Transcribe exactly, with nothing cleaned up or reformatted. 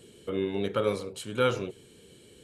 on n'est pas dans un petit village, on